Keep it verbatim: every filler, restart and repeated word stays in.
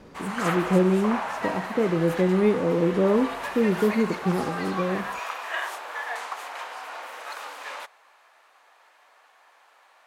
are returning. So after that they will generate a label, so you just need to print out the label.